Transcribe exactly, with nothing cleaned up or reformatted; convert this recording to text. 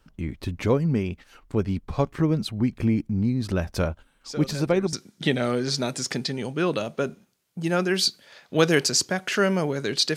you to join me for the Podfluence Weekly newsletter, so which is available. You know, it's not this continual build-up, but you know, there's whether it's a spectrum or whether it's different